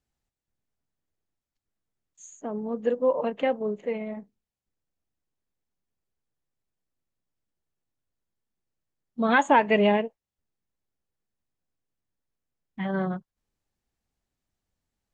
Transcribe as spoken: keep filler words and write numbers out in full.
समुद्र को और क्या बोलते हैं? महासागर यार। हाँ।